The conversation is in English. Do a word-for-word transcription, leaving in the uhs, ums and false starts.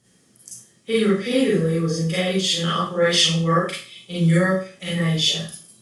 He repeatedly was engaged in operational work in Europe and Asia.